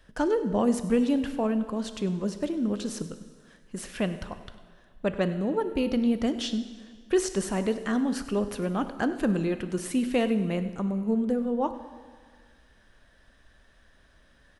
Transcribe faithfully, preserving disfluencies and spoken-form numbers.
Colored Boy's brilliant foreign costume was very noticeable, his friend thought. But when no one paid any attention, Pris decided Ammo's clothes were not unfamiliar to the seafaring men among whom they were walking.